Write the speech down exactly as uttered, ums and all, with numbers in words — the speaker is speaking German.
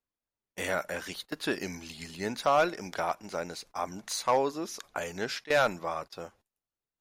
Er errichtete im Lilienthal im Garten seines Amtshauses eine Sternwarte.